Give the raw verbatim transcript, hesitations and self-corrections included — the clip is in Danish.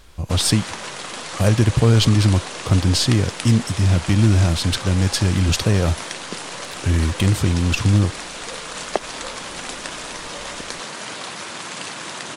at se. Og alt det, det prøver jeg sådan ligesom at kondensere ind i det her billede her, som skal være med til at illustrere øh, genforeningens hundrede